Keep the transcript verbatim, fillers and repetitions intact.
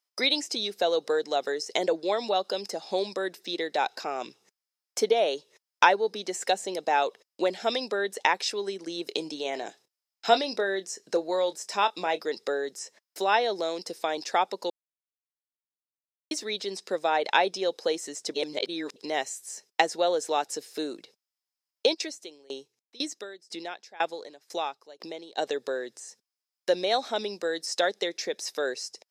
Greetings to you, fellow bird lovers, and a warm welcome to home bird feeder dot com. Today, I will be discussing about when hummingbirds actually leave Indiana. Hummingbirds, the world's top migrant birds, fly alone to find tropical. These regions provide ideal places to build nests, as well as lots of food. Interestingly, these birds do not travel in a flock like many other birds. The male hummingbirds start their trips first,